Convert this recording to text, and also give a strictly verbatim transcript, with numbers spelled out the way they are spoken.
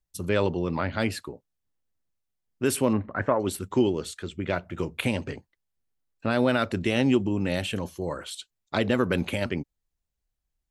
available in my high school. This one I thought was the coolest because we got to go camping. And I went out to Daniel Boone National Forest. I'd never been camping.